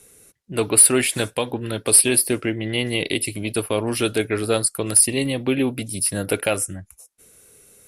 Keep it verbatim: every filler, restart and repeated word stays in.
Долгосрочные пагубные последствия применения этих видов оружия для гражданского населения были убедительно доказаны.